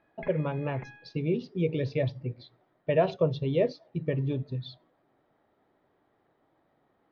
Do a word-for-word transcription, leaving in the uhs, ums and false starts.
per magnats civils i eclesiàstics, per alts consellers i per jutges.